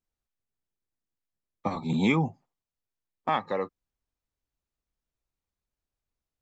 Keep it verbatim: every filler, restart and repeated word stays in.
Rock in Rio? Ah, cara,